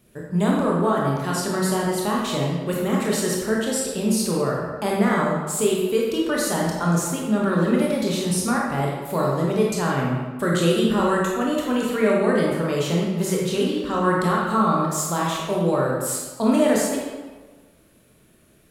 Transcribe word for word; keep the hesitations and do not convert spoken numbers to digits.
Number one in customer satisfaction with mattresses purchased in-store. And now, save fifty percent on the Sleep Number Limited Edition Smart Bed for a limited time. For J D Power twenty twenty-three award information, visit j d power dot com slash awards. Only at a Sleep